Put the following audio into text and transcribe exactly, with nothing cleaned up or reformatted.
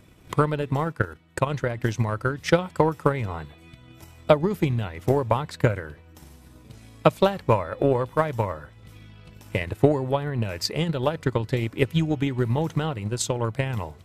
permanent marker, contractor's marker, chalk or crayon, a roofing knife or box cutter, a flat bar or pry bar, and four wire nuts and electrical tape if you will be remote mounting the solar panel.